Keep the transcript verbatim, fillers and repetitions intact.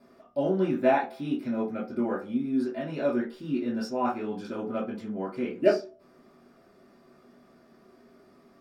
Only that key can open up the door. If you use any other key in this lock, it'll just open up into more caves. Yep.